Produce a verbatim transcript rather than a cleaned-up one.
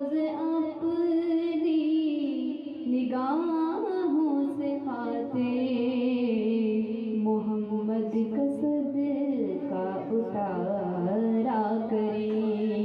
निगाहों से खाते मोहम्मद का सदका उतारा करे।